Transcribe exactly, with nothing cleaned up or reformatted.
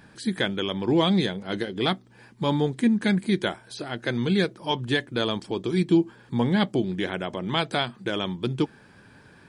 Saksikan dalam ruang yang agak gelap, memungkinkan kita seakan melihat objek dalam foto itu mengapung di hadapan mata dalam bentuk